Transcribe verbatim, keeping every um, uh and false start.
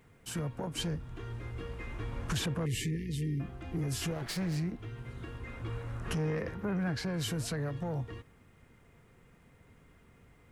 σου απόψε που σε παρουσιάζει γιατί σου αξίζει και πρέπει να ξέρεις ότι σ' αγαπώ.